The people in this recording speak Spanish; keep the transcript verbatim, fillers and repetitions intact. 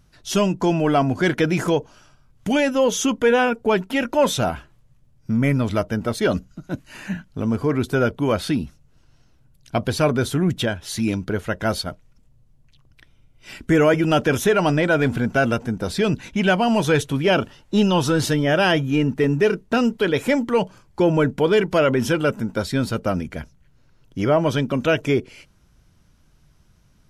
Son como la mujer que dijo, puedo superar cualquier cosa, menos la tentación. A lo mejor usted actúa así. A pesar de su lucha, siempre fracasa. Pero hay una tercera manera de enfrentar la tentación, y la vamos a estudiar, y nos enseñará y entender tanto el ejemplo como el poder para vencer la tentación satánica. Y vamos a encontrar que